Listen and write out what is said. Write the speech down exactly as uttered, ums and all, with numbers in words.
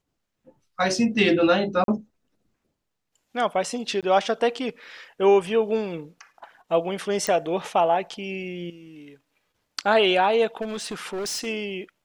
Faz sentido, né? Então, Não, faz sentido. Eu acho até que eu ouvi algum, algum influenciador falar que a AI é como se fosse